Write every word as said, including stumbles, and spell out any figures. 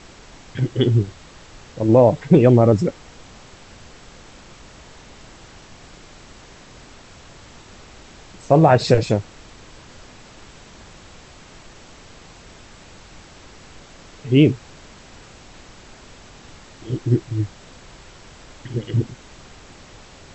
الله يا نهار ازرق. صلى على الشاشه. هين.